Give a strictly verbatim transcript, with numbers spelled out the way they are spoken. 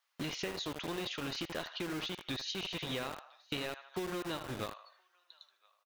Les scènes sont tournées sur le site archéologique de Sigiriya et à Polonnaruva.